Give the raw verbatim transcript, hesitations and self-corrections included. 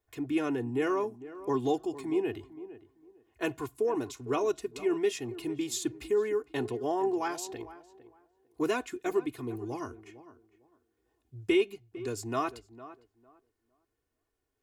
can be on a narrow or local community, and performance relative to your mission can be superior and long-lasting without you ever becoming large. Big does not